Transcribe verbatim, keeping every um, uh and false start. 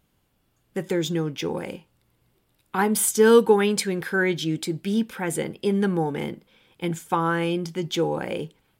that there's no joy. I'm still going to encourage you to be present in the moment and find the joy